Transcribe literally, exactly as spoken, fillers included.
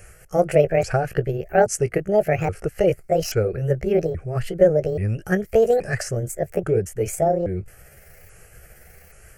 All drapers have to be, or else they could never have the faith they show in the beauty, washability, and unfading excellence of the goods they sell you.